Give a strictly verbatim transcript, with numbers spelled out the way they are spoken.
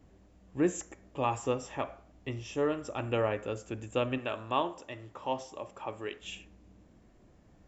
risk classes help insurance underwriters to determine the amount and cost of coverage